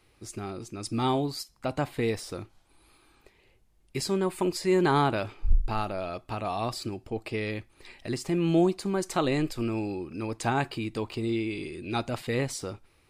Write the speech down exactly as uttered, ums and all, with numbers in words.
nas, nas mãos da defesa. Isso não funcionará para, para Arsenal, porque eles têm muito mais talento no, no ataque do que na defesa.